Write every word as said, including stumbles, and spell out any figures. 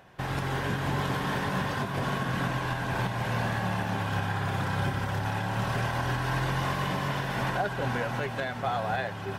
That's gonna be a big damn pile of ashes.